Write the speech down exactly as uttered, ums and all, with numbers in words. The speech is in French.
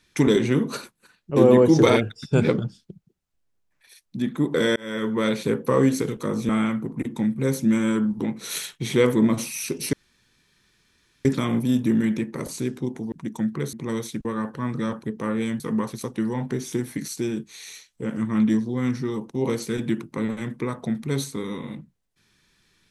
tous les jours. Et Ouais, du ouais, coup, c'est bah, vrai. du coup, euh, bah, j'ai pas eu cette occasion un peu plus complexe, mais bon, j'ai vraiment cette envie de me dépasser pour pouvoir plus complexe, pour aussi pouvoir apprendre à préparer un plat. Bah, si ça te va, on peut se fixer euh, un rendez-vous un jour pour essayer de préparer un plat complexe. euh.